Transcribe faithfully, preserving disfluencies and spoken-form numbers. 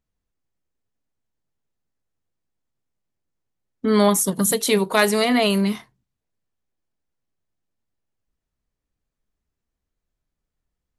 Nossa, cansativo, quase um Enem, né?